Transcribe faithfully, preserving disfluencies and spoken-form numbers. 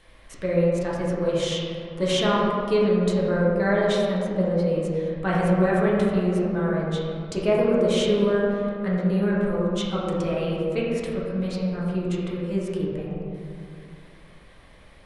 Experienced at his wish, the shock given to her girlish sensibilities by his reverent views of marriage, together with the sure and near approach of the day fixed for committing her future to his keeping,